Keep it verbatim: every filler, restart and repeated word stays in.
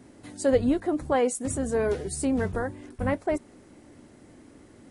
so that you can place, this is a seam ripper, when I place